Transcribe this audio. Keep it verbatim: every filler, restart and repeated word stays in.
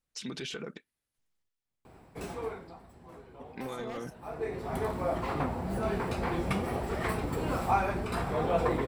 Timothée Chalamet. Ouais, ouais.